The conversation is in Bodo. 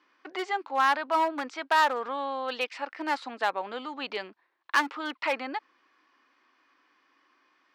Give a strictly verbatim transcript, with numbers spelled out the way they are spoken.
जुदि जोंखौ आरोबाव मोनसे बार'रु लेक्सार खोनासंजाबावनो लुबैदों, आं फोथायनोनो